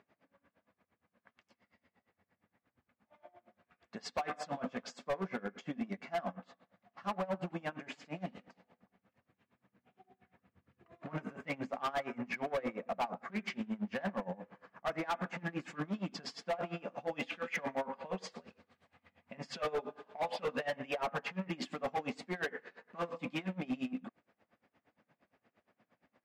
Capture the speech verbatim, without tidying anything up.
Despite so much exposure to the account, how well do we understand it? One of the things that I enjoy about preaching in general are the opportunities for me to study Holy Scripture more closely. And so also then the opportunities for the Holy Spirit both to give me